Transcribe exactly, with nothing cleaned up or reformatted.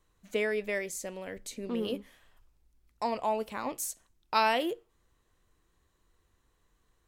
very, very similar to mm-hmm. me on all accounts. I